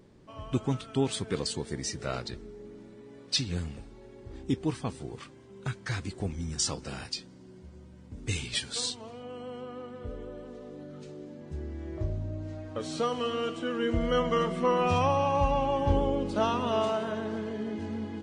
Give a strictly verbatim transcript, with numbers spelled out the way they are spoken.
do quanto torço pela sua felicidade. Te amo e, por favor, acabe com minha saudade. Beijos. A summer to remember for all time.